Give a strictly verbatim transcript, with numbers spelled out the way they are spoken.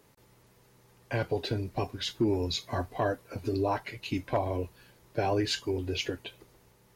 Appleton Public Schools are part of the Lac Qui Parle Valley School District.